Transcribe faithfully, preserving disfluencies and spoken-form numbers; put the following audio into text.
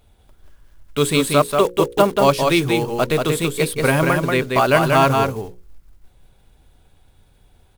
ਤੁਸੀਂ ਸਭ ਤੋਂ ਉੱਤਮ ਔਸ਼ਧੀ ਹੋ ਅਤੇ ਤੁਸੀਂ ਇਸ ਬ੍ਰਹਿਮੰਡ ਦੇ ਪਾਲਣਹਾਰ ਹੋ।